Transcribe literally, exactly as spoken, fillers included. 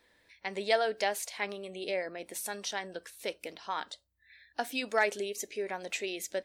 and the yellow dust hanging in the air made the sunshine look thick and hot. A few bright leaves appeared on the trees, but